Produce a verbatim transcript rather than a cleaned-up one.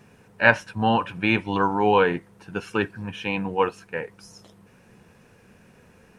Est mort vive le roi to the sleeping machine what escapes.